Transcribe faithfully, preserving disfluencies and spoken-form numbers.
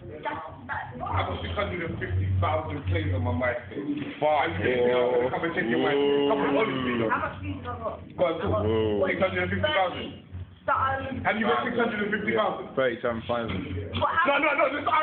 I got six hundred fifty thousand plays on my MySpace. Fuck. Come and check your MySpace. Come on, honestly though. How much views have I got? Go on, six hundred fifty thousand. Have you got six hundred fifty thousand? thirty-seven thousand. No, no, no.